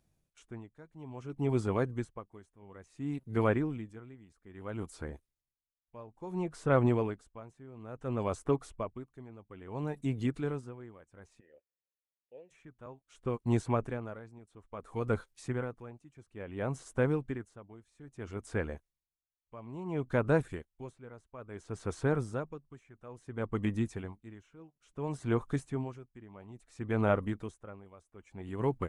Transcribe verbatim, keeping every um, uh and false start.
что никак не может не вызывать беспокойства у России, говорил лидер ливийской революции. Полковник сравнивал экспансию НАТО на восток с попытками Наполеона и Гитлера завоевать Россию. Он считал, что, несмотря на разницу в подходах, Североатлантический альянс ставил перед собой все те же цели. По мнению Каддафи, после распада СССР Запад посчитал себя победителем и решил, что он с легкостью может переманить к себе на орбиту страны Восточной Европы,